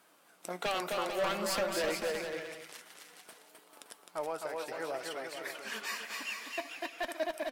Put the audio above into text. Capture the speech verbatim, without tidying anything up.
I'm gone for one Sunday. I was actually here last week.